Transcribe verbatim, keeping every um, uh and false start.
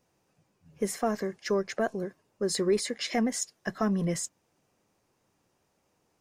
His father, George Butler, was a research chemist, a communist.